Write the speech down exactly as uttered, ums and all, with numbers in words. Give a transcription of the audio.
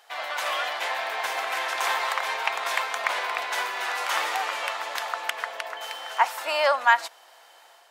I feel much